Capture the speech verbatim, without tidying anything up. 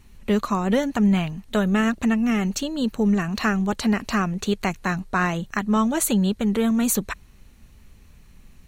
หรือขอเลื่อนตำแหน่งโดยมากพนักงานที่มีภูมิหลังทางวัฒนธรรมที่แตกต่างไปอาจมองว่าสิ่งนี้เป็นเรื่องไม่สุภาพ